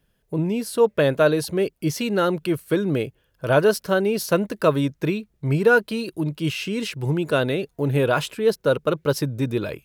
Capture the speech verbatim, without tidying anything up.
उन्नीस सौ पैंतालीस में इसी नाम की फ़िल्म में राजस्थानी संत कवयित्री मीरा की उनकी शीर्ष भूमिका ने उन्हें राष्ट्रीय स्तर पर प्रसिद्धि दिलाई।